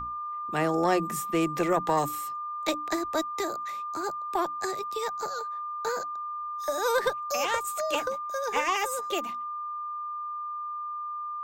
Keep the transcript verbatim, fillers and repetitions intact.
My legs, they drop off. Uh, uh, but, uh, uh, but, uh, uh, uh, uh, ask it, ask it.